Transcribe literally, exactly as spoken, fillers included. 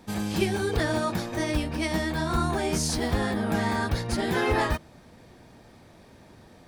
You know that you can always turn around, turn around.